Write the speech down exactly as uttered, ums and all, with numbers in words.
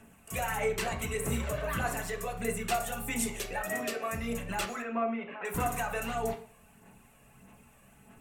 Guy black in the sea, flash à chaque fois plaisir, pas j'en finis. La boule est money, la boule est mommy, les femmes qui avaient main